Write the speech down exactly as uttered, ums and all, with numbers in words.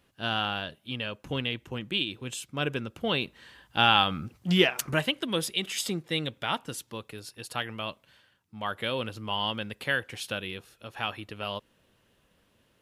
uh, you know, point A, point B, which might have been the point. Um, yeah. But I think the most interesting thing about this book is is talking about Marco and his mom and the character study of, of how he developed.